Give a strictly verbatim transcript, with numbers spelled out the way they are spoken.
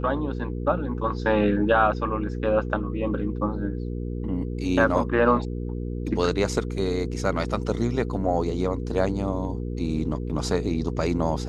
años en total, entonces ya solo les queda hasta noviembre, entonces y ya no, cumplieron. Y podría ser que quizás no es tan terrible como ya llevan tres años y no, no sé, y tu país no se